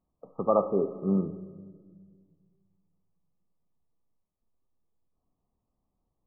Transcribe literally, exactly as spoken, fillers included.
素晴らしい。うん。